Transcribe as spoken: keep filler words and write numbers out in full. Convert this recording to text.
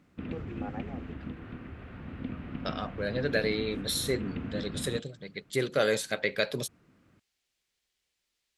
Itu di mananya gitu? Uh, upgrade-nya itu dari mesin, dari mesin itu dari kecil. Kalau S K P K itu